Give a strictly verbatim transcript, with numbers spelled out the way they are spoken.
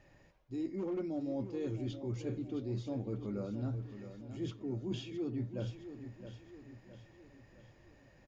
Des hurlements montèrent jusqu'aux chapiteaux des sombres colonnes, jusqu'aux voussures du plafond.